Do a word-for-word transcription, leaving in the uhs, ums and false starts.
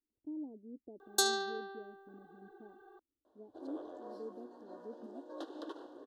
का लागि तपाईँ योग्य हुनुहुन्छ र यस आवेदकका रूपमा